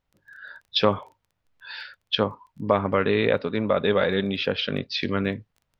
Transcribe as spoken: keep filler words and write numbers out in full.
চ চ বাবারে, এতদিন বাদে বাইরের নিঃশ্বাসটা নিচ্ছি মানে।